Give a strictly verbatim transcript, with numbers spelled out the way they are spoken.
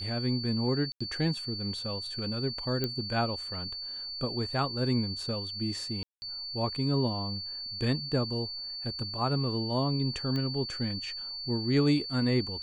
having been ordered to transfer themselves to another part of the battlefront, but without letting themselves be seen, walking along, bent double, at the bottom of a long interminable trench, were really unable